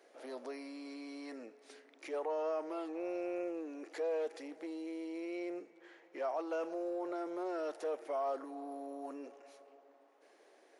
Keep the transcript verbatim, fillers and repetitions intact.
حافظين كراما كاتبين يعلمون ما تفعلون.